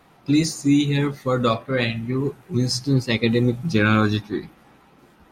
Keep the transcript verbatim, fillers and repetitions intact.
Please see here for Doctor Andrew Winston's academic genealogy tree.